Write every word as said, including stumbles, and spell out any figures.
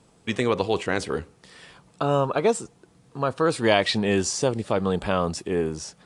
What do you think about the whole transfer? Um, I guess my first reaction is seventy-five million pounds is